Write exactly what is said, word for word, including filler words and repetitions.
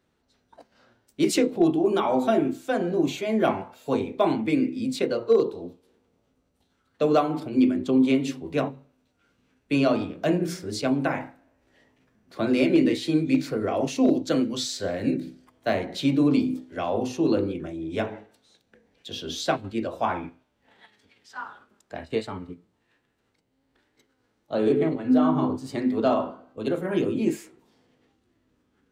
一切苦毒、恼恨、愤怒、喧嚷、毁谤，并一切的恶毒，都当从你们中间除掉，并要以恩慈相待，存怜悯的心，彼此饶恕，正如神在基督里饶恕了你们一样。这是上帝的话语，感谢上帝。呃，有一篇文章哈，我之前读到，我觉得非常有意思。